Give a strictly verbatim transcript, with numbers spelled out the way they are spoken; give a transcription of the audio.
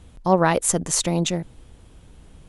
"All right," said the stranger.